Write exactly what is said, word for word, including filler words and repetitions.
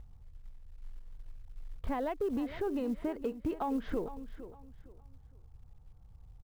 খেলাটি বিশ্ব গেমসের একটি অংশ।